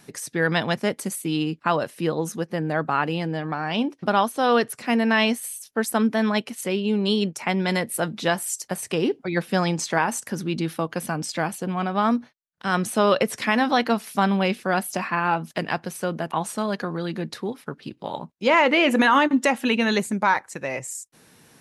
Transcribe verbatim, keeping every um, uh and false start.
experiment with it to see how it feels within their body and their mind. But also it's kind of nice for something like, say you need ten minutes of just escape or you're feeling stressed, because we do focus on stress in one of them. Um, so it's kind of like a fun way for us to have an episode that's also like a really good tool for people. Yeah, it is. I mean, I'm definitely going to listen back to this.